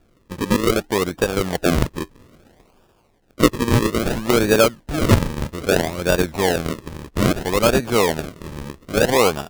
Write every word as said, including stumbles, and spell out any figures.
Poi riterremo conto. Della, della regione, la regione, Verona,